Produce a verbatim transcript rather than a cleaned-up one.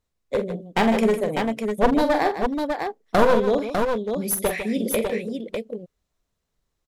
انا كده تمام. انا كده هما بقى هما بقى اه والله اه والله مستحيل اكل مستحيل اكل